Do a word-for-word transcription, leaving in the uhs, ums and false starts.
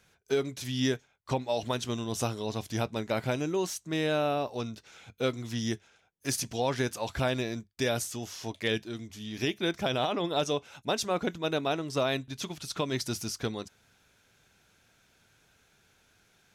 irgendwie kommen auch manchmal nur noch Sachen raus, auf die hat man gar keine Lust mehr und irgendwie ist die Branche jetzt auch keine, in der es so vor Geld irgendwie regnet, keine Ahnung. Also manchmal könnte man der Meinung sein, die Zukunft des Comics, das, das können wir uns